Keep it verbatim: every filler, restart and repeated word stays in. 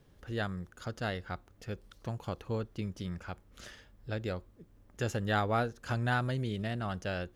พยายามเข้าใจครับเธอต้องขอโทษจริงๆครับแล้วเดี๋ยวจะสัญญาว่าครั้งหน้าไม่มีแน่นอนจะ